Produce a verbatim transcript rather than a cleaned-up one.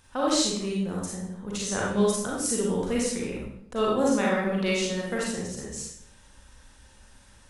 I wish you'd leave Milton, which is a most unsuitable place for you, though it was my recommendation in the first instance.